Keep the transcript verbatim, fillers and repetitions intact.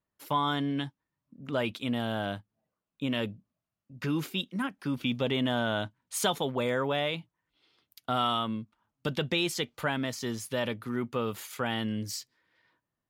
fun, like in a in a goofy, not goofy, but in a self-aware way. Um, but the basic premise is that a group of friends